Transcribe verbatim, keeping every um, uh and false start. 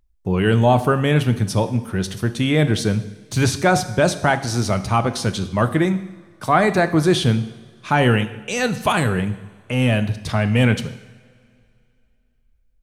lawyer and law firm management consultant Christopher T. Anderson, to discuss best practices on topics such as marketing, client acquisition, hiring and firing, and time management.